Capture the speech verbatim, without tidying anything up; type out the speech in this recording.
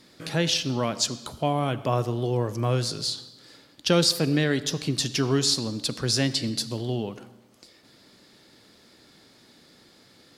Location rights required by the law of Moses, Joseph and Mary took him to Jerusalem to present him to the Lord.